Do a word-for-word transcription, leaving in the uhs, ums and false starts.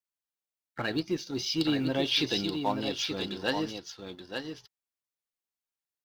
Правительство Сирии нарочито не выполняет свои обязательства